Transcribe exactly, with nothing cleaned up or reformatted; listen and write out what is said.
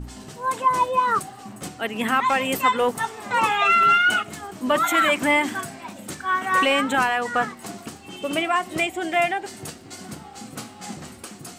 और यहाँ पर ये सब लोग बच्चे देख रहे हैं, प्लेन जा रहा है ऊपर। तो मेरी बात नहीं सुन रहे हो ना? तो